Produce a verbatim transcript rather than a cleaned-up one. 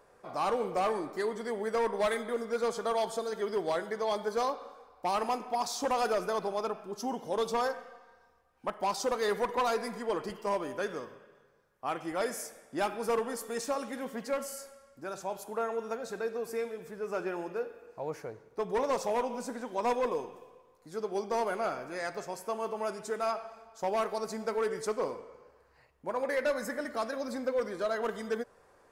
দারুণ দারুণ। কেউ যদি উইদাউট ওয়ারেন্টিও নিতে চাও সেটার অপশন আছে, কেউ যদি ওয়ারেন্টিতেও আনতে চাও পার মান্থ পাঁচশো টাকা চার্জ। দেখো তোমাদের প্রচুর খরচ হয়, বাট পাঁচশো টাকা এফোর্ড করা আই থিঙ্ক কি বলো ঠিক তো হবেই, তাই তো? আর কি গাইস, ইয়াকুজা রুবি স্পেশাল কিছু ফিচার্স যেটা সব স্কুটারের মধ্যে থাকে সেটাই তো সেম ফিচার্স আছে এর মধ্যে অবশ্যই। তো বলো দাও সবার উদ্দেশ্যে কিছু কথা বলো, কিছু তো বলতে হবে না, যে এত সস্তার মধ্যে তোমরা দিচ্ছ, এটা সবার কথা চিন্তা করে দিচ্ছ তো? মোটামুটি এটা বেসিক্যালি কাদের কথা চিন্তা করে দিচ্ছ? যারা একবার কিনতে